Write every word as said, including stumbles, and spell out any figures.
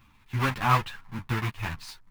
He went out with thirty cats.